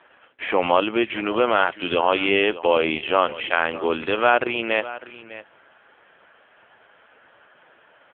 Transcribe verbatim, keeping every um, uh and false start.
شمال به جنوب محدوده های بایجان، شنگلده و رینه.